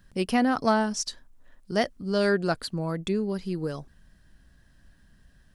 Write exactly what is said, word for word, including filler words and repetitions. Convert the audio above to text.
They cannot last. Let Lord Luxmore do what he will.